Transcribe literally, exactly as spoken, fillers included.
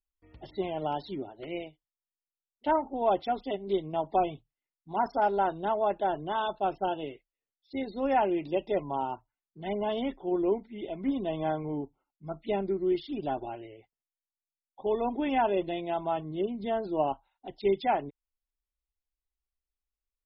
အစဉ်အလာရှိပါတယ်။ ၁၉၆၂ နောက်ပိုင်း မဆလ၊ နဝတ၊ နအဖ စတဲ့ စစ်အစိုးရတွေလက်ထက်မှာ နိုင်ငံရေးခိုလှုံပြီး အမိနိုင်ငံကို မပြန်သူတွေ ရှိလာပါတယ်။ ခိုလှုံခွင့်ရတဲ့နိုင်ငံမှာ ငြိမ်းချမ်းစွာ အခြေချ